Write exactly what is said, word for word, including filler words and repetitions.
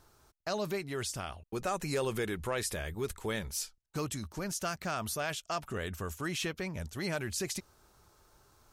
Elevate your style without the elevated price tag with Quince. Go to quince.com slash upgrade for free shipping and three sixty